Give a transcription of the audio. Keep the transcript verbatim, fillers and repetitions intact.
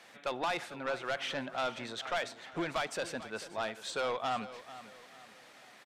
the life and the resurrection of Jesus Christ, who invites us into this life. So, um,